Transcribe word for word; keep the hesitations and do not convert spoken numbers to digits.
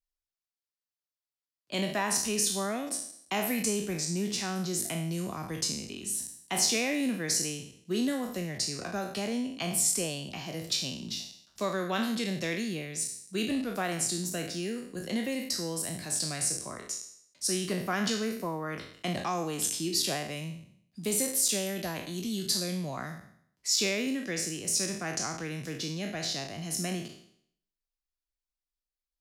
In a fast-paced world, every day brings new challenges and new opportunities. At Strayer University, we know a thing or two about getting and staying ahead of change. For over one hundred thirty years, we've been providing students like you with innovative tools and customized support, so you can find your way forward and always keep striving. Visit strayer dot e d u to learn more. Strayer University is certified to operate in Virginia by C H E V and has many